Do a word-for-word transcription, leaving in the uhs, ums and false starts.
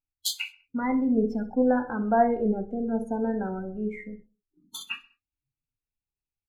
Mahindi ni chakula ambayo inapendwa sana na Wagishu.